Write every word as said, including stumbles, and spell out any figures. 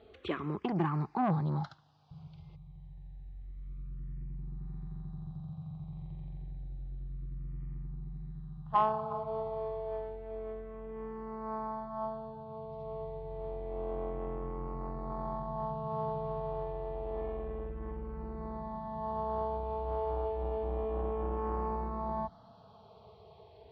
Mettiamo il brano omonimo.